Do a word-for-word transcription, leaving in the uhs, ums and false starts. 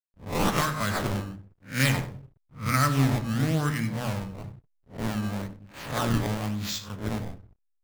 I said, hey, and I was more involved in like firearms or